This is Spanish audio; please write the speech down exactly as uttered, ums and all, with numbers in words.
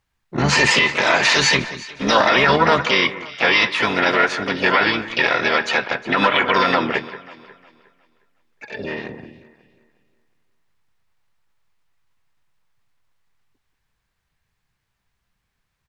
No sé si está, yo sé, no, había uno que, que había hecho una colaboración con J Balvin que era de bachata, no me recuerdo el nombre. Eh,